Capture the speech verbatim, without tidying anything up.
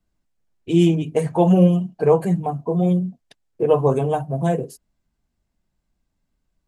Y es común, creo que es más común que lo jueguen las mujeres.